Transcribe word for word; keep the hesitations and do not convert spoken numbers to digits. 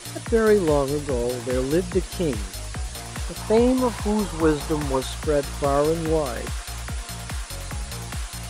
Not very long ago there lived a king, the fame of whose wisdom was spread far and wide.